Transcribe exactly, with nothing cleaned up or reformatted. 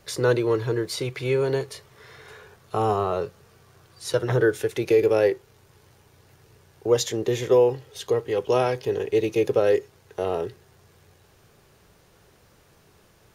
It's ninety-one hundred C P U in it, uh, seven hundred fifty gigabyte Western Digital Scorpio Black, and an eighty gigabyte uh,